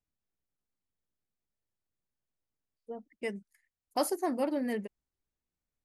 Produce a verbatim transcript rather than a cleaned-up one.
بالظبط كده. خاصة برضو ان